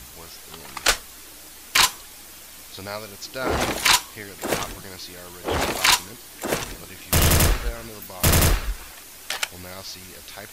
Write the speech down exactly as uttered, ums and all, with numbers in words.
was in. So now that it's done, here at the top we're going to see our original document. But if you go down to the bottom, we'll now see a type